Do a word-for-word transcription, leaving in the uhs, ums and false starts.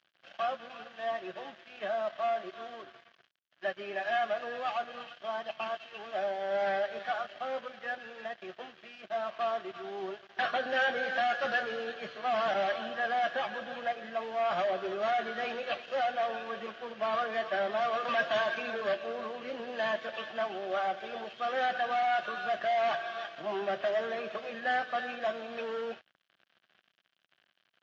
أصحاب النار هم فيها خالدون الذين آمنوا وعملوا الصالحات أولئك أصحاب الجنة هم فيها خالدون أخذنا ميثاق بني إسرائيل لا تعبدون إلا الله وبالوالدين إحسانا وذي القربى واليتامى والمساكين وقولوا للناس حسنا وأقيموا الصلاة وآتوا الزكاة ثم توليتم إلا قليلا منكم